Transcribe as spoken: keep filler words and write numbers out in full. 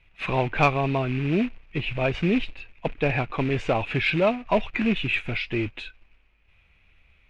Frau Karamanou, ich weiß nicht, ob der Herr Kommissar Fischler auch Griechisch versteht.